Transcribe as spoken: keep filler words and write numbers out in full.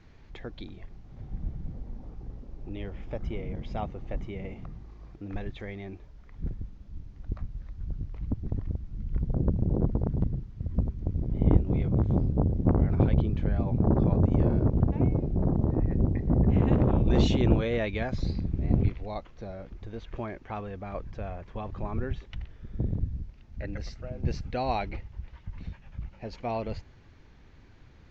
Turkey, near Fethiye or south of Fethiye in the Mediterranean. And we have we're on a hiking trail called the uh, Lycian Way, I guess. And we've walked uh, to this point probably about uh, twelve kilometers. And this this dog has followed us